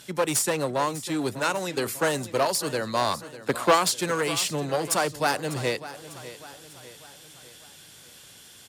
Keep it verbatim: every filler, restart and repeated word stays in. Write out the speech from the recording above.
everybody sang along to with not only their friends, but also their mom. The cross-generational multi-platinum hit,